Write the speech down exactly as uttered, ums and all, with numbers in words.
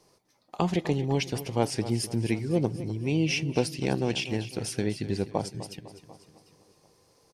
Африка не может оставаться единственным регионом, не имеющим постоянного членства в Совете Безопасности.